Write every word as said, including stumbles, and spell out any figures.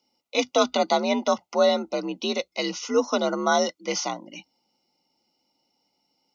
Estos tratamientos pueden permitir el flujo normal de sangre.